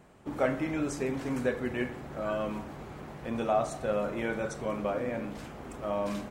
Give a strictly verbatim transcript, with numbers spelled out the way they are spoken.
To continue the same things that we did um, in the last uh, year that's gone by, and um,